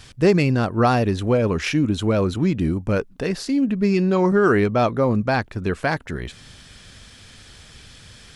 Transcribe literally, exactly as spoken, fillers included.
They may not ride as well or shoot as well as we do, but they seem to be in no hurry about going back to their factories.